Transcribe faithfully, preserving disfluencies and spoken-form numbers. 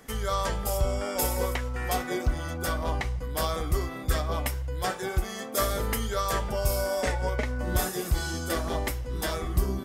Mi amor, Margarita, Malunda, Margarita, mi amor, Margarita, Malunda.